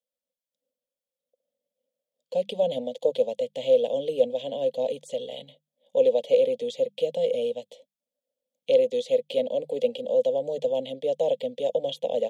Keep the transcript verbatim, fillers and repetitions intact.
Kaikki vanhemmat kokevat, että heillä on liian vähän aikaa itselleen, olivat he erityisherkkiä tai eivät. Erityisherkkien on kuitenkin oltava muita vanhempia tarkempia omasta ajastaan.